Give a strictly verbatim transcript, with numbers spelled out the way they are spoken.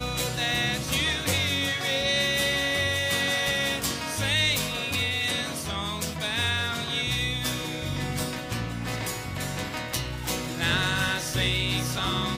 Sing songs